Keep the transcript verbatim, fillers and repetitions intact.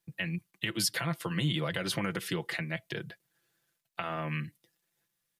and it was kind of for me, like, I just wanted to feel connected. Um,